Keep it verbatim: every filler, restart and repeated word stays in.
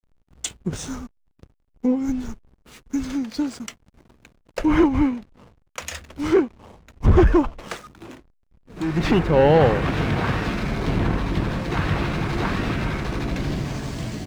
不是，我很很这是，我有我有我有我有，你气头。